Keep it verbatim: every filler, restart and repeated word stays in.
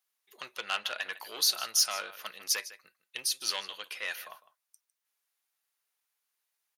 und benannte eine große Anzahl von Insekten, insbesondere Käfer.